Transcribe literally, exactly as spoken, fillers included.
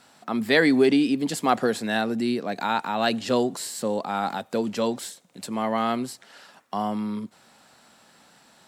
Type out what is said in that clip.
I'm very witty, even just my personality. Like, I, I like jokes, so I, I throw jokes into my rhymes. Um,